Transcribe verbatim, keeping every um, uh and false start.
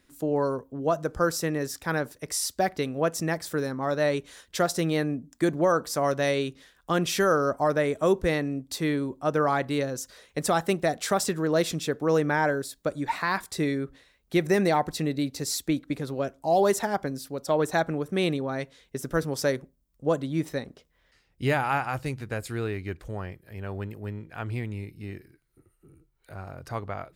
for what the person is kind of expecting. What's next for them? Are they trusting in good works? Are they unsure? Are they open to other ideas? And so I think that trusted relationship really matters, but you have to give them the opportunity to speak, because what always happens, what's always happened with me anyway, is the person will say, what do you think? Yeah, I, I think that that's really a good point. You know, when when I'm hearing you, you uh, talk about